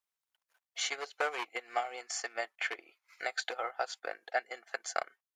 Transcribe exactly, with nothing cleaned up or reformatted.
She was buried in Marian Cemetery next to her husband and infant son.